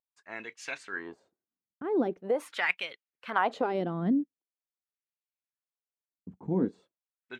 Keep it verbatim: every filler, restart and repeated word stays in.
and accessories. I like this jacket. Can I try it on? Of course. The